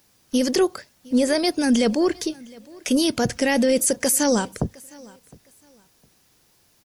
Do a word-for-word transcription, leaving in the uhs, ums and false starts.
И вдруг, незаметно для Бурки, к ней подкрадывается косолап.